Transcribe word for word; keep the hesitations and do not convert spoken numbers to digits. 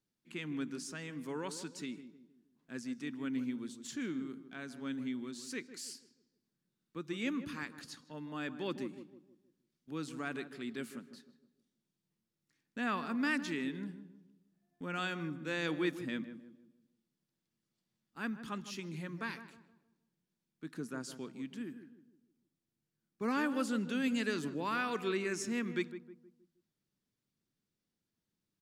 him with the same ferocity as he did when he was two as when he was six. But the impact on my body was radically different. Now, imagine when I'm there with him, I'm punching him back, because that's what you do. But I wasn't doing it as wildly as him.